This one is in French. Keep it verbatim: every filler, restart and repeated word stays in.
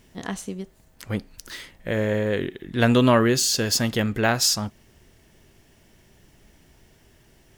assez vite. Oui. Euh, Lando Norris, cinquième place. En...